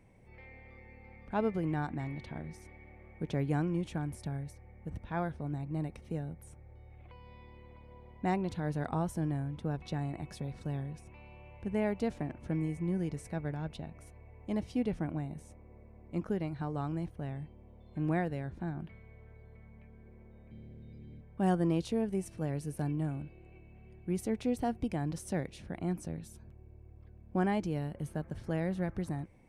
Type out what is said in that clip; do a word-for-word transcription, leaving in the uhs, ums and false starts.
Probably not magnetars, which are young neutron stars with powerful magnetic fields. Magnetars are also known to have giant X-ray flares, but they are different from these newly discovered objects in a few different ways, including how long they flare and where they are found. While the nature of these flares is unknown, researchers have begun to search for answers. One idea is that the flares represent